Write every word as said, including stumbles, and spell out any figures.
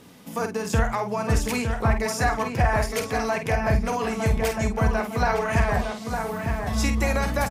For dessert, I want it sweet like a sour patch, looking like a magnolia when you wear that flower hat. She think that that's